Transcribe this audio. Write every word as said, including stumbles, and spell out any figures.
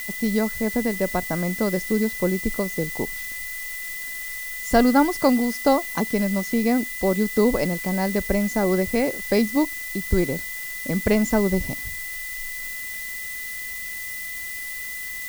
Castillo, jefe del Departamento de Estudios Políticos del C U C R. Saludamos con gusto a quienes nos siguen por YouTube en el canal de Prensa U D G, Facebook y Twitter en Prensa U D G.